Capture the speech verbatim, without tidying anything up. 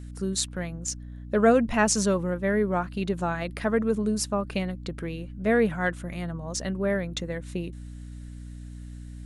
Blue Springs. The road passes over a very rocky divide covered with loose volcanic debris, very hard for animals and wearing to their feet.